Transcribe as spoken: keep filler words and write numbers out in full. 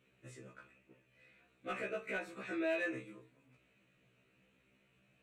sidoo kale marka dadkaas ku xamaalanayo